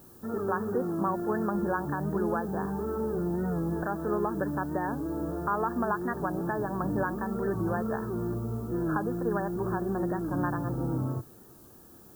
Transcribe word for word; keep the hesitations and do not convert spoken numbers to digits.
plastik maupun menghilangkan bulu wajah. Rasulullah bersabda, Allah melaknat wanita yang menghilangkan bulu di wajah. Hadis riwayat Bukhari menegaskan larangan ini.